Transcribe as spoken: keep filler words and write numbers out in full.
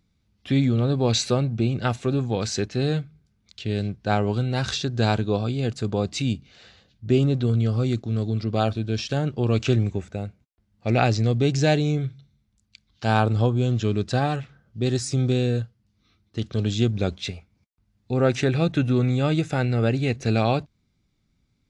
توی یونان باستان به این افراد واسطه که در واقع نقش درگاه‌های ارتباطی بین دنیاهای گوناگون رو بر عهده داشتن اوراکل میگفتن. حالا از اینا بگذریم، قرن‌ها بیایم جلوتر، برسیم به تکنولوژی بلاکچین. اوراکل ها تو دنیای فناوری اطلاعات